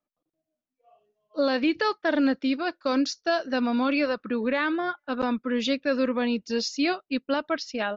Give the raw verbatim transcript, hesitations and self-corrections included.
La dita alternativa consta de memòria de programa, avantprojecte d'urbanització i pla parcial.